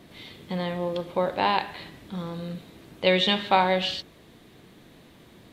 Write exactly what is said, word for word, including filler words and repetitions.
and I will report back. Um, there was no fires.